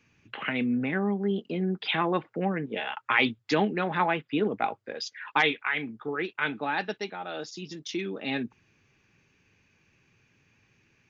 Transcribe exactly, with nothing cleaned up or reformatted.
Primarily in California. I don't know how I feel about this. I, I'm great. I'm glad that they got a season two, and